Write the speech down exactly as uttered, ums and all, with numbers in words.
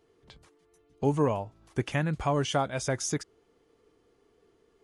Overall, the Canon PowerShot S X six